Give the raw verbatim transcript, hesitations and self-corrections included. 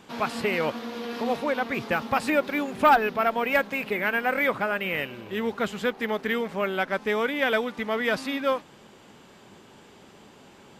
Paseo. ¿Cómo fue la pista? Paseo triunfal para Moriarty, que gana La Rioja, Daniel. Y busca su séptimo triunfo en la categoría. La última había sido